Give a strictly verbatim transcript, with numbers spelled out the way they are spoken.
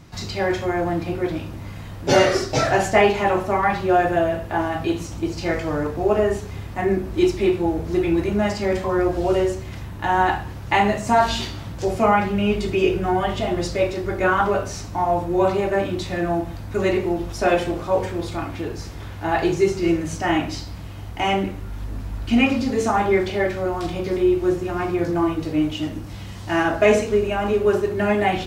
to territorial integrity, that a state had authority over uh, its, its territorial borders and its people living within those territorial borders, uh, and that such authority needed to be acknowledged and respected regardless of whatever internal political, social, cultural structures uh, existed in the state. And connected to this idea of territorial integrity was the idea of non-intervention. Uh, basically, the idea was that no nation